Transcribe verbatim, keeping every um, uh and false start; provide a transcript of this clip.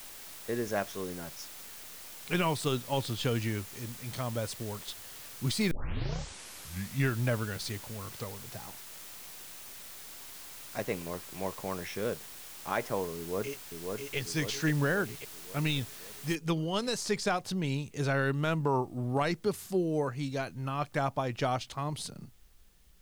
It is absolutely nuts. It also also shows you in, in combat sports, we see you're never going to see a corner throw in the towel. I think more more corners should. I totally would. It, would. It's an extreme rarity. I mean, the the one that sticks out to me is I remember right before he got knocked out by Josh Thompson,